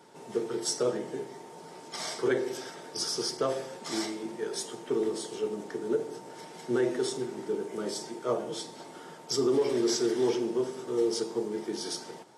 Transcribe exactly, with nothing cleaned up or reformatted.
да представите проект за състав и структура на служебен кабинет най-късно до деветнайсети август, за да можем да се вложим в законовите изисквания.